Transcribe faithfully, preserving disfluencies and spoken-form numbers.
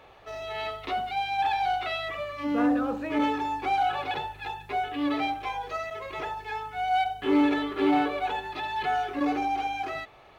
Balancez.